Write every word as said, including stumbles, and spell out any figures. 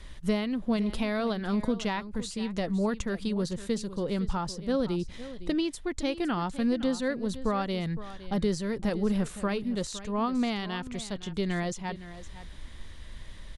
Then, when Carol and Uncle Jack perceived that more turkey was a physical impossibility, the meats were taken off and the dessert was brought in, a dessert that would have frightened a strong man after such a dinner as had